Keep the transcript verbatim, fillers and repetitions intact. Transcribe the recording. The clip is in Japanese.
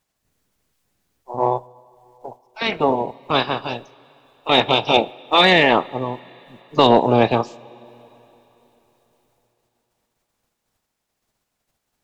ああ、北海道、はいはいはい。はいはいはい。あ、いやいや、あの、どうぞお願いします。